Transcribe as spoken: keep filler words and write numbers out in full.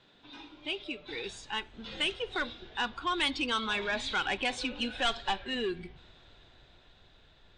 Thank you, Bruce. I, thank you for uh, commenting on my restaurant. I guess you, you felt a hoog.